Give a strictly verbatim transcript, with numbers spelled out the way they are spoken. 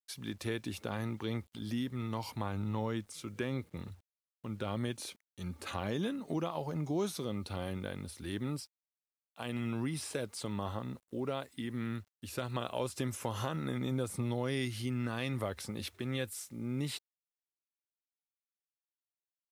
Flexibilität dich dahin bringt, Leben nochmal neu zu denken und damit in Teilen oder auch in größeren Teilen deines Lebens einen Reset zu machen oder eben, ich sag mal, aus dem Vorhandenen in das Neue hineinwachsen. Ich bin jetzt nicht